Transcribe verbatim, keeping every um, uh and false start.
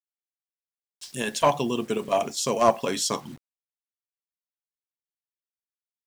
and talk a little bit about it. So I'll play something.